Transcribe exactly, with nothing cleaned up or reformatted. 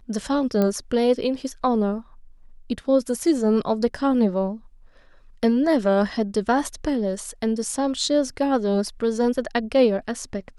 The fountains played in his honor. It was the season of the carnival, and never had the vast palace and the sumptuous gardens presented a gayer aspect.